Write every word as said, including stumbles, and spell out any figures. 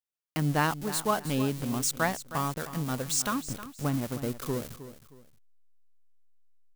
And that was what made the muskrat father and mother stop it whenever they could.